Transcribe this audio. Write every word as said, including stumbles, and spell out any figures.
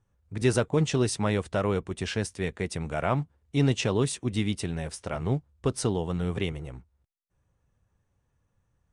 где закончилось мое второе путешествие к этим горам и началось удивительное в страну, поцелованную временем.